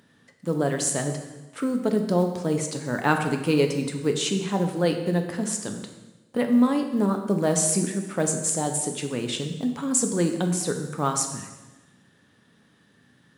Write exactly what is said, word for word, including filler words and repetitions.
the letter said, proved but a dull place to her after the gaiety to which she had of late been accustomed, but it might not the less suit her present sad situation and possibly uncertain prospect.